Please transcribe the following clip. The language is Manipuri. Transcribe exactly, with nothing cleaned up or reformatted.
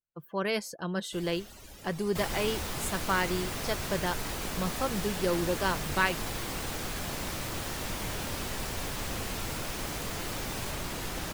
ꯐꯣꯔꯦꯁ ꯑꯃꯁꯨ ꯂꯩ, ꯑꯗꯨꯗ ꯑꯩ ꯁꯐꯥꯔꯤ ꯆꯠꯄꯗ ꯃꯐꯝꯗꯨ ꯌꯧꯔꯒ ꯕꯥꯏꯛ